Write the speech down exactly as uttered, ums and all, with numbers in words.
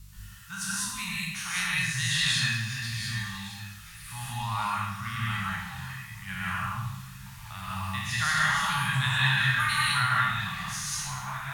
This movie transitioned to full-on pre-Michael, you know? Um, it started off with